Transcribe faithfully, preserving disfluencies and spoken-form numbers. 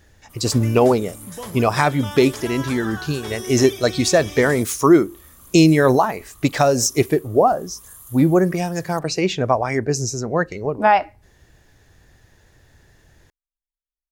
and just knowing it. You know, have you baked it into your routine? And is it, like you said, bearing fruit in your life? Because if it was, we wouldn't be having a conversation about why your business isn't working, would we? Right.